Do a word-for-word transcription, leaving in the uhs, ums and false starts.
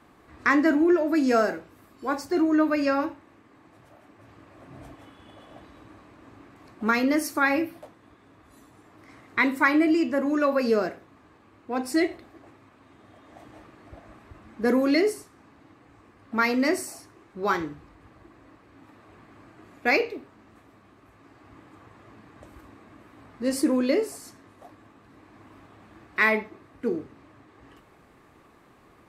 And the rule over here. What's the rule over here? Minus five. And finally the rule over here. What's it? The rule is minus one. Right? This rule is add two.